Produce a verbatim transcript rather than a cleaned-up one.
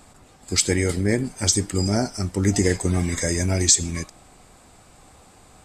Posteriorment es diplomà en política econòmica i anàlisi monetària.